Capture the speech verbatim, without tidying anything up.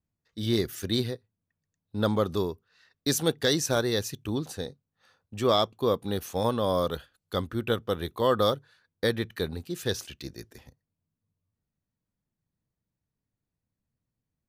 یہ فری ہے۔ نمبر دو، اس میں کئی سارے ایسے ٹولز ہیں جو آپ کو اپنے فون اور کمپیوٹر پر ریکارڈ اور ایڈٹ کرنے کی فیسلٹی دیتے ہیں۔